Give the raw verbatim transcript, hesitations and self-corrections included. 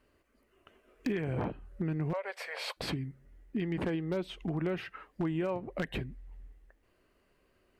Ih, menhu ara tt-yesseqsin, imi tayemmat ulac wiyaḍ akken.